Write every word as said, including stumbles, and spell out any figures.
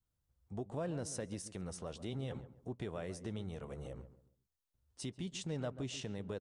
Буквально с садистским наслаждением, упиваясь доминированием. Типичный напыщенный бета